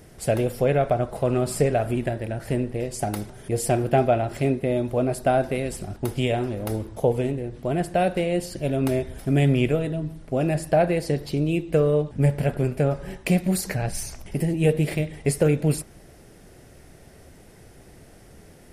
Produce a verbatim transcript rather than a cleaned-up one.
Salí fuera para conocer la vida de la gente. Salud. Yo saludaba a la gente, buenas tardes. Un día, un joven, buenas tardes. Él me, me miró, él, buenas tardes, el chinito. Me preguntó, ¿qué buscas? Entonces yo dije, estoy buscando.